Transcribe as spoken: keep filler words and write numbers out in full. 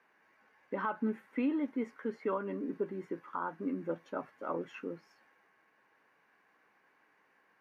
Wir haben viele Diskussionen über diese Fragen im Wirtschaftsausschuss.